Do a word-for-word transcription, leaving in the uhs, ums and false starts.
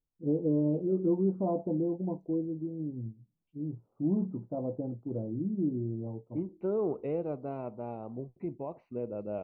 É, é, eu, eu ouvi falar também alguma coisa de um, um surto que estava tendo por aí, Elton. Então, era da, da monkeypox, né? Da, da,